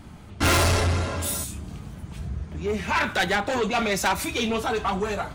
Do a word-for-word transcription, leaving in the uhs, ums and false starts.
Y es harta ya, todos los días me desafía y no sale para afuera.